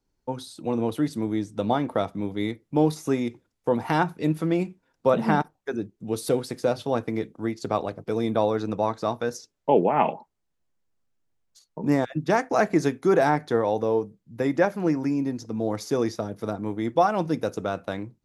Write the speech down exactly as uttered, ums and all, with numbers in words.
most one of the most recent movies, the Minecraft movie, mostly from half infamy, but mm-hmm. half because it was so successful. I think it reached about like a billion dollars in the box office. Oh, wow. Yeah, Jack Black is a good actor, although they definitely leaned into the more silly side for that movie, but I don't think that's a bad thing.